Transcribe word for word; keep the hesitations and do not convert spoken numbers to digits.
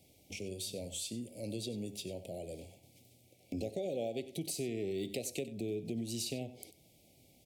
Je sais aussi un deuxième métier en parallèle. D'accord, alors avec toutes ces casquettes de, de musiciens,